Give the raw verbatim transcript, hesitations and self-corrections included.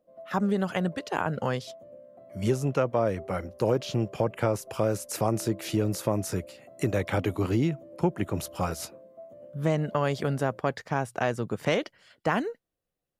haben wir noch eine Bitte an euch. Wir sind dabei beim Deutschen Podcastpreis zwanzig vierundzwanzig in der Kategorie Publikumspreis. Wenn euch unser Podcast also gefällt, dann